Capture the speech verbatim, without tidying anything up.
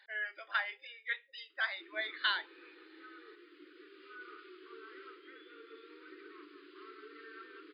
เออสะพายทีก็ดีใจด้วยค่ะ